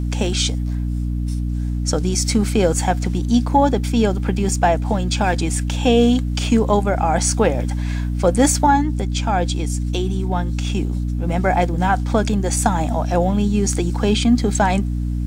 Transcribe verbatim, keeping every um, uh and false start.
location. So these two fields have to be equal. The field produced by a point charge is K Q over R squared. For this one, the charge is eighty-one Q. Remember, I do not plug in the sign, or I only use the equation to find